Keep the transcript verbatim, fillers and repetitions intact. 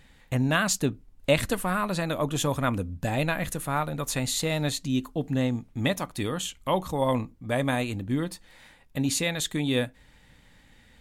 En naast de echte verhalen zijn er ook de zogenaamde bijna echte verhalen. En dat zijn scènes die ik opneem met acteurs, ook gewoon bij mij in de buurt. En die scènes kun je